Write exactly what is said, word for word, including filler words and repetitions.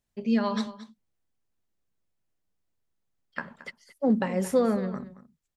低哦，用白色的吗？